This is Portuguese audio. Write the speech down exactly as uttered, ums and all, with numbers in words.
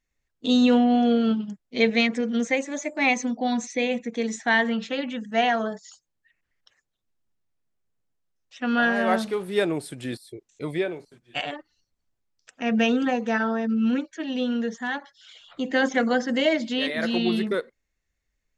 em um evento, não sei se você conhece, um concerto que eles fazem cheio de velas, Ah, eu acho chama. que eu vi anúncio disso. Eu vi anúncio disso. É, é bem legal, é muito lindo, sabe? Então, assim, eu gosto E desde aí era com de. música.